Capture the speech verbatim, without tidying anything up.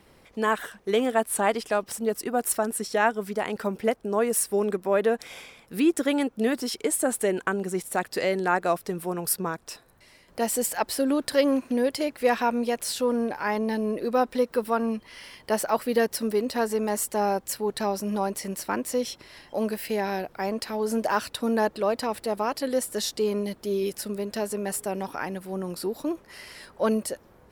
Nach längerer Zeit, ich glaube, es sind jetzt über zwanzig Jahre, wieder ein komplett neues Wohngebäude. Wie dringend nötig ist das denn angesichts der aktuellen Lage auf dem Wohnungsmarkt? Das ist absolut dringend nötig. Wir haben jetzt schon einen Überblick gewonnen, dass auch wieder zum Wintersemester zweitausendneunzehn zwanzig ungefähr eintausendachthundert Leute auf der Warteliste stehen, die zum Wintersemester noch eine Wohnung suchen. Und